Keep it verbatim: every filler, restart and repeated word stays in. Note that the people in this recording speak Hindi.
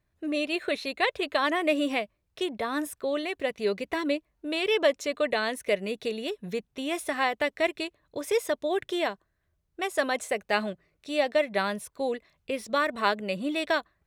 मेरी खुशी का ठिकाना नहीं है कि डांस स्कूल ने प्रतियोगिता में मेरे बच्चे को डांस करने के लिए वित्तीय सहायता करके उसे सपोर्ट किया। मैं समझ सकता हूँ कि अगर डांस स्कूल इस बार भाग नहीं लेगा,